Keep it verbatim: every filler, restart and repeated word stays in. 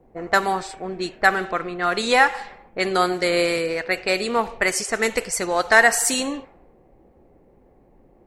presentamos un dictamen por minoría en donde requerimos precisamente que se votara sin